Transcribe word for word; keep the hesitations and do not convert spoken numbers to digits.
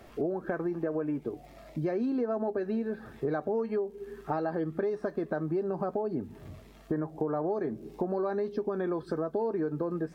o un jardín de abuelitos. Y ahí le vamos a pedir el apoyo a las empresas que también nos apoyen, que nos colaboren, como lo han hecho con el observatorio, en donde